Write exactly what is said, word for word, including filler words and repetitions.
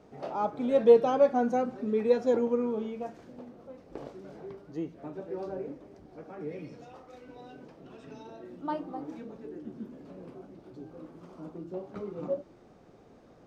आपके लिए बेताब है खान साहब, मीडिया से रूबरू होइएगा जी। Mic mic